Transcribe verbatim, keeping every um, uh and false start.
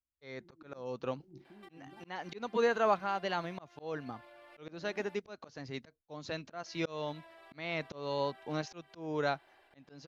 esto, que lo otro. Na- na- yo no podía trabajar de la misma forma. Porque tú sabes que este tipo de cosas necesita concentración, método, una estructura. Entonces